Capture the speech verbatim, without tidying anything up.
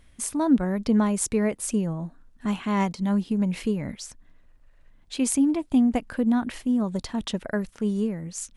slumbered in my spirit seal. I had no human fears. She seemed a thing that could not feel the touch of earthly years.